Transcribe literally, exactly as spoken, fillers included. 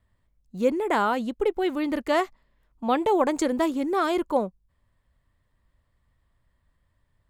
என்னடா இப்படி போய் விழுந்திருக்க, மண்டை உடைஞ்சிருந்தா என்ன ஆயிருக்கும்?